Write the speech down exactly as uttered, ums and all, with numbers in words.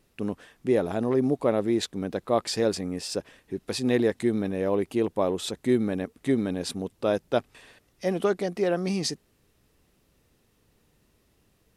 Vielä hän oli mukana viisikymmentäkaksi Helsingissä, hyppäsi neljäkymmentä ja oli kilpailussa kymmenen, kymmenes, mutta että en nyt oikein tiedä mihin se